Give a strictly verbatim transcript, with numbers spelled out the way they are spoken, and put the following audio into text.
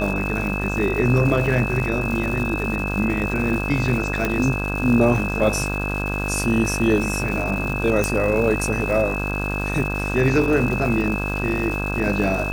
que la gente se, es normal que la gente se quede dormida en el, en el metro, en el piso, en las calles. No, parce. Sí, sí, es exagerado, ¿no? Demasiado exagerado. Y he visto, por ejemplo, también que, que allá